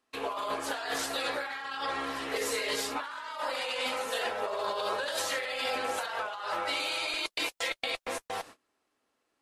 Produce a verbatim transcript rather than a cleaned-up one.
Won't touch the ground. This is my wings and pull the strings. I brought these strings.